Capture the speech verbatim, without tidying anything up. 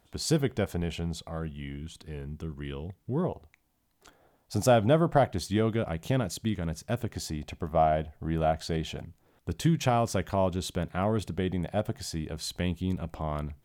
Specific definitions are used in the real world. Since I have never practiced yoga, I cannot speak on its efficacy to provide relaxation. The two child psychologists spent hours debating the efficacy of spanking upon